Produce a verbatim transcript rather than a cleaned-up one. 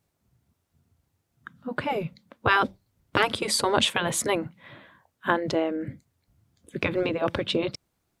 Okay, well, thank you so much for listening and um, for giving me the opportunity